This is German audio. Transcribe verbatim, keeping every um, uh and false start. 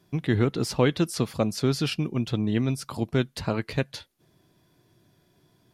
gehört es heute zur französischen Unternehmensgruppe Tarkett.